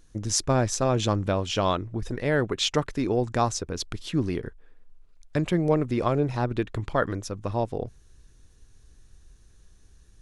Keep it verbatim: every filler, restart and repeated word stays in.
The spy saw Jean Valjean with an air which struck the old gossip as peculiar, entering one of the uninhabited compartments of the hovel.